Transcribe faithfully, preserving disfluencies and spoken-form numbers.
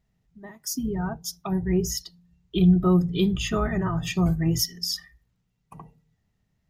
Maxi yachts are raced in both inshore and offshore races.